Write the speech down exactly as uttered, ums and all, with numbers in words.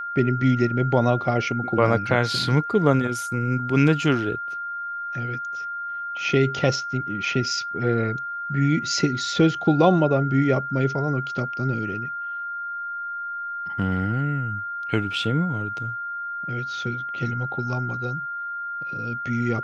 Benim büyülerimi bana karşı mı Bana kullanacaksın karşı diye. mı kullanıyorsun? Bu ne cüret? Evet. Şey casting şey e, büyü se- söz kullanmadan büyü yapmayı falan o kitaptan öğreni. Hmm. Öyle bir şey mi vardı? Evet söz kelime kullanmadan e, büyü